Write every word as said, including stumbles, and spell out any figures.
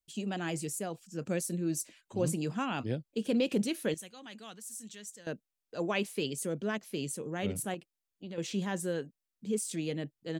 humanize yourself to the person who's causing mm-hmm. you harm, yeah. it can make a difference. Like, oh my God, this isn't just a, a white face or a black face, or right? right? It's like, you know, she has a history and a, and